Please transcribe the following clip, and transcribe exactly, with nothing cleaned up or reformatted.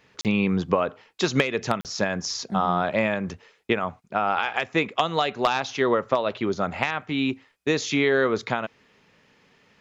teams, but just made a ton of sense. Mm-hmm. Uh, and, you know, uh, I, I think unlike last year where it felt like he was unhappy, this year it was kind of